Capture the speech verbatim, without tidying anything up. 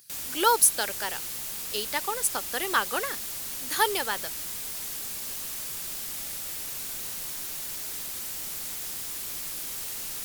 Gloves ଦରକାର। ଏଇଟା କ'ଣ ସତରେ ମାଗଣା? ଧନ୍ୟବାଦ।